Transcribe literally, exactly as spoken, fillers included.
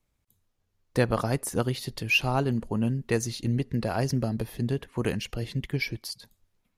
Der bereits errichtete Schalenbrunnen, der sich inmitten der Eisenbahn befindet, wurde entsprechend geschützt.